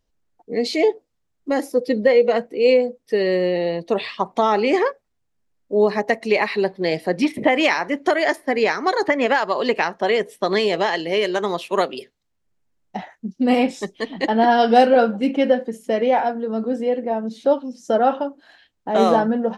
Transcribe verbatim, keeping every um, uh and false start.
ماشي. بس وتبدأي بقى ت- ايه ت- تروحي حاطاه عليها، وهتاكلي احلى كنافة. دي السريعة، دي الطريقة السريعة. مرة تانية بقى بقول لك على طريقة الصينية بقى، اللي هي اللي انا مشهورة بيها. ماشي. انا هجرب دي كده في السريع قبل ما جوزي يرجع من الشغل بصراحة. عايزة اه. اعمل له